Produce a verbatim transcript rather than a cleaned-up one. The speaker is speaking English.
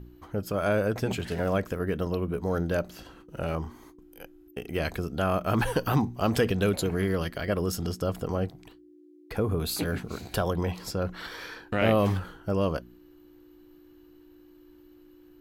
It's uh, it's interesting. I like that we're getting a little bit more in depth. Um, yeah, because now I'm I'm I'm taking notes over here. Like I got to listen to stuff that my co-hosts are telling me. So, right. um, I love it.